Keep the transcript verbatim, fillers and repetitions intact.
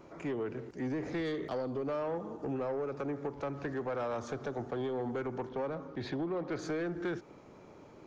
quiebre y deje abandonado una obra tan importante que para la sexta compañía de bomberos Puerto Varas. Y según los antecedentes,